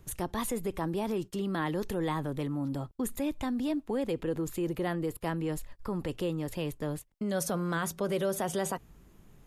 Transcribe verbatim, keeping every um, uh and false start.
capaces de cambiar el clima al otro lado del mundo. Usted también puede producir grandes cambios con pequeños gestos. No son más poderosas las